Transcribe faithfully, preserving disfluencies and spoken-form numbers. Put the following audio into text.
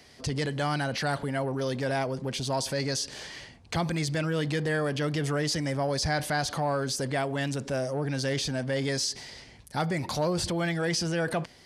to get it done at a track we know we're really good at, which is Las Vegas. Company's been really good there with Joe Gibbs Racing. They've always had fast cars. They've got wins at the organization at Vegas. I've been close to winning races there a couple